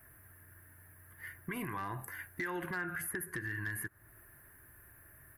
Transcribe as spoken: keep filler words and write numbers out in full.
Meanwhile, the old man persisted in his